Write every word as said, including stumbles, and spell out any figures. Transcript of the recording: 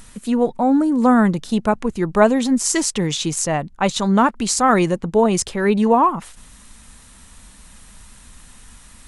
"If you will only learn to keep up with your brothers and sisters," she said, "I shall not be sorry that the boys carried you off."